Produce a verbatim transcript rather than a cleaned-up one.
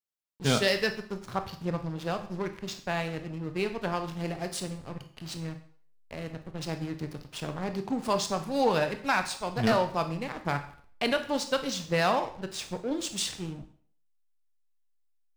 Dus ja. uh, dat, dat, dat grapje helemaal van mezelf. Dat hoorde ik gisteren bij uh, De Nieuwe Wereld. Daar hadden ze een hele uitzending over de verkiezingen. En dan zei wie dit dat op zo. Maar de koe van Stavoren in plaats van de ja. L van Minerva. En dat, was, dat is wel, dat is voor ons misschien